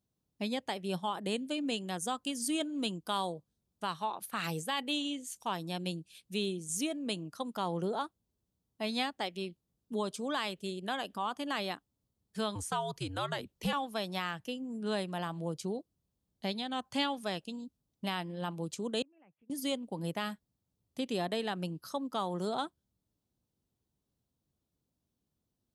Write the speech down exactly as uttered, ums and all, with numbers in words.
Thứ nhất, tại vì họ đến với mình là do cái duyên mình cầu, và họ phải ra đi khỏi nhà mình vì duyên mình không cầu nữa. Đấy nhá, tại vì bùa chú này thì nó lại có thế này ạ. Thường sau thì nó lại theo về nhà cái người mà làm bùa chú. Đấy nhá, nó theo về cái nhà làm bùa chú, đấy mới là chính duyên của người ta. Thế thì ở đây là mình không cầu nữa.